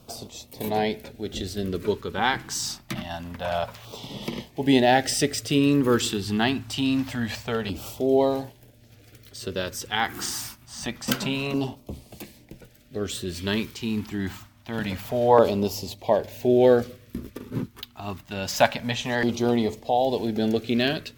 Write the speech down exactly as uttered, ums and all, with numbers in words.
Passage tonight, which is in the book of Acts, and uh, we'll be in Acts sixteen, verses nineteen through thirty-four. So that's Acts sixteen, verses nineteen through thirty-four, and this is part four of the second missionary journey of Paul that we've been looking at.